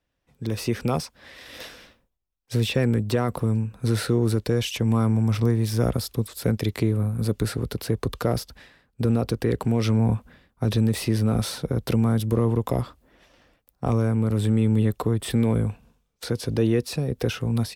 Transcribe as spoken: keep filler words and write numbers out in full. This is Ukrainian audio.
Для всіх нас. Звичайно, дякуємо ЗСУ за те, що маємо можливість зараз тут в центрі Києва записувати цей подкаст, донатити як можемо, адже не всі з нас тримають зброю в руках. Але ми розуміємо, якою ціною все це дається, і те, що у нас